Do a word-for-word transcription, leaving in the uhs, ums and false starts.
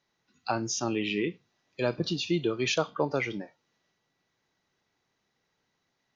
Anne Saint-Léger est la petite-fille de Richard Plantagenet.